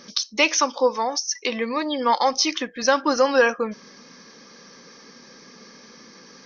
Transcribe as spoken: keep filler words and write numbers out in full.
d'Aix-en-Provence est le monument antique le plus imposant de la commune.